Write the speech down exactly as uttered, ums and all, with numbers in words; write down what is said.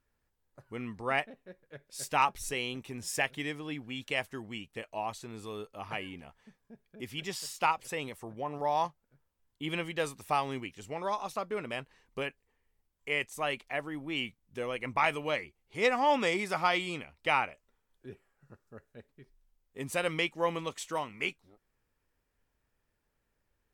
When Brett stops saying consecutively week after week that Austin is a, a hyena. If he just stopped saying it for one Raw, even if he does it the following week, just one Raw, I'll stop doing it, man. But it's like every week, they're like, and by the way, hit home that he's a hyena. Got it. Yeah, right. Instead of make Roman look strong, make